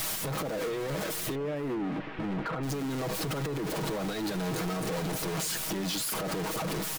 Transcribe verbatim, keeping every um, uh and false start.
だから エーアイ に完全に乗っ取られることはないんじゃないかなとは思ってます。芸術家とかと